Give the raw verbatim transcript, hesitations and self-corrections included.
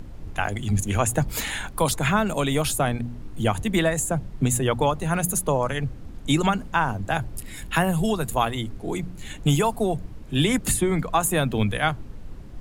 Tämä ihmiset vihaa sitä, koska hän oli jossain jahtibileissä, missä joku otti hänestä storyin ilman ääntä. Hänen huulet vaan liikkui. Niin joku lip-sync-asiantuntija